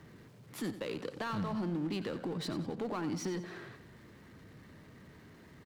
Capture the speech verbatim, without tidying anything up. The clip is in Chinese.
自卑的，大家都很努力的过生活，不管你是